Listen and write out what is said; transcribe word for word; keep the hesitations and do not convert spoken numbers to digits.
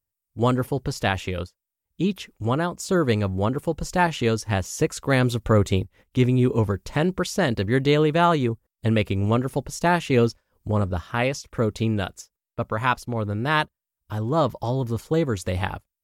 Wonderful Pistachios. Each one-ounce serving of Wonderful Pistachios has six grams of protein, giving you over ten percent of your daily value and making Wonderful Pistachios one of the highest protein nuts. But perhaps more than that, I love all of the flavors they have.